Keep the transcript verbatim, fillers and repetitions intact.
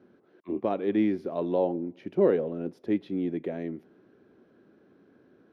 Mm. But it is a long tutorial and it's teaching you the game